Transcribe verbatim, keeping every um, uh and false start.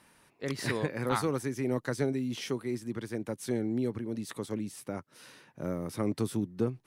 Eri solo, ero ah. solo sì, sì, in occasione degli showcase di presentazione del mio primo disco solista, uh, Santo Sud,